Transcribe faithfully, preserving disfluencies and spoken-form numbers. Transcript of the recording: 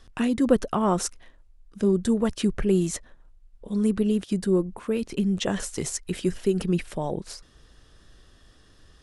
I do but ask, though do what you please, only believe you do a great injustice if you think me false.